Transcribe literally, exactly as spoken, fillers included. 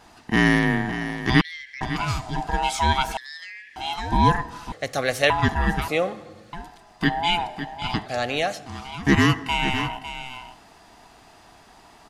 Un permiso definido por establecer la Constitución, pedanías.